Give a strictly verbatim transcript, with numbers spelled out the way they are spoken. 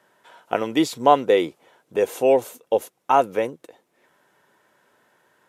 And on this Monday, the fourth of Advent,